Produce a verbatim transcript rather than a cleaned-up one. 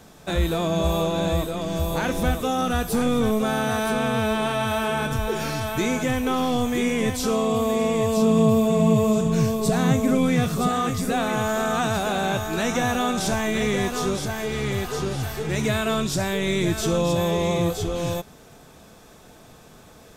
حرف غارت اومد دیگه نامید شد، سنگ روی خاک زد، نگران شهید شد، نگران شهید شد.